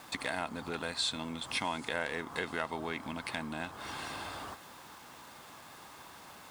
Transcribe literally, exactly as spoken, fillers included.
to get out nevertheless, and I'm going to try and get out every other week when I can now.